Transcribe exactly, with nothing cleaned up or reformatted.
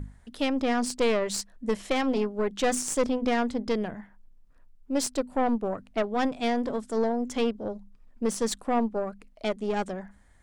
I came downstairs. The family were just sitting down to dinner. Mister Kronborg at one end of the long table, Missus Kronborg at the other.